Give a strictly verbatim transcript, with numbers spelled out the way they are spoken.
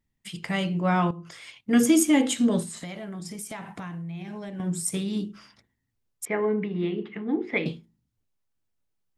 Ficar igual. Não sei se é a atmosfera, não sei se é a panela, não sei se é o ambiente, eu não sei.